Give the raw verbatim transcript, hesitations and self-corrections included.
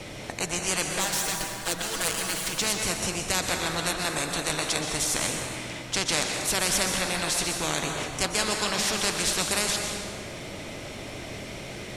e di dire basta ad una inefficiente attività per l'ammodernamento della centosei. Gegè, sarai sempre nei nostri cuori. Ti abbiamo conosciuto e visto crescere